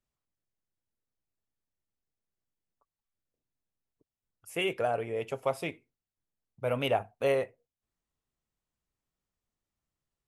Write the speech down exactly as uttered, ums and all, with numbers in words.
Sí, claro, y de hecho fue así. Pero mira, eh,